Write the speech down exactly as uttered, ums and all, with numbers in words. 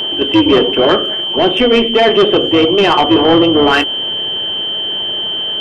the C V S store. Once you reach there, just update me. I'll be holding the line.